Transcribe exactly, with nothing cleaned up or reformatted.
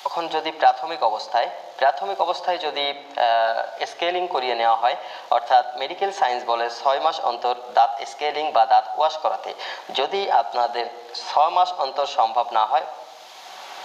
তখন যদি প্রাথমিক অবস্থায় প্রাথমিক অবস্থায় যদি স্কেলিং করিয়ে নেওয়া হয়, অর্থাৎ মেডিকেল সায়েন্স বলে ছয় মাস অন্তর দাঁত স্কেলিং বা দাঁত ওয়াশ করাতে, যদি আপনাদের ছয় মাস অন্তর সম্ভব না হয়